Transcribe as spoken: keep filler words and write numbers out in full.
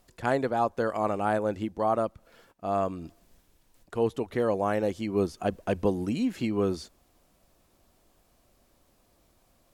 kind of out there on an island. He brought up um, Coastal Carolina. He was, I, I believe he was